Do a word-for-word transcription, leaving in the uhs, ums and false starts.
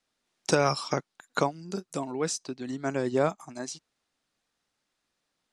Uttarakhand dans l'ouest de l'Himalaya en Asie.